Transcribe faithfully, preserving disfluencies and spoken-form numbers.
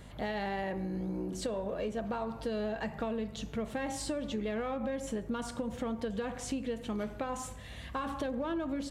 Um, so it's about uh, a college professor, Julia Roberts, that must confront a dark secret from her past after one of her